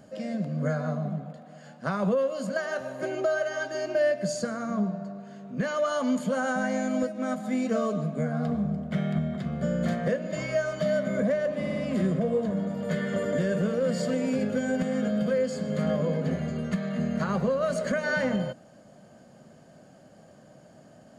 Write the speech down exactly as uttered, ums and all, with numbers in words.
Round. I was laughing but I didn't make a sound. Now I'm flying with my feet on the ground. And me, I'll never had me a home, never sleeping in a place of my own. I was crying